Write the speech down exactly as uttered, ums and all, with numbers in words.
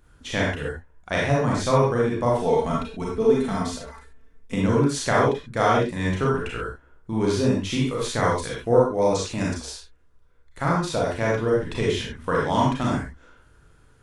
Chapter: I had my celebrated buffalo hunt with Billy Comstock, a noted scout, guide, and interpreter who was then Chief of Scouts at Fort Wallace, Kansas. Comstock had the reputation for a long time